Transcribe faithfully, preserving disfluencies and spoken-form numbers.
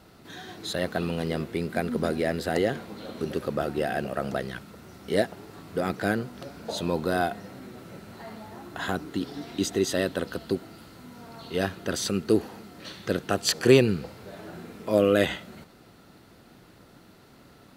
Saya akan mengenyampingkan kebahagiaan saya untuk kebahagiaan orang banyak. Ya, doakan semoga hati istri saya terketuk, ya, tersentuh, tertouchscreen oleh